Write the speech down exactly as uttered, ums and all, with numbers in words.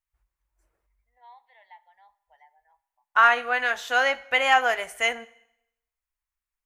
No, pero la conozco, la conozco. Ay, bueno, yo de preadolescente